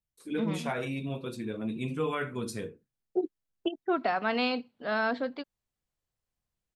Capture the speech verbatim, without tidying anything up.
স্কুলে খুব হুম। শাই মতো ছিল, মানে ইন্ট্রোভার্ট গোছের। কিছুটা মানে আহ, সত্যি